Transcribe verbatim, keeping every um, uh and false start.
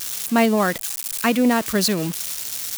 My lord, I do not presume.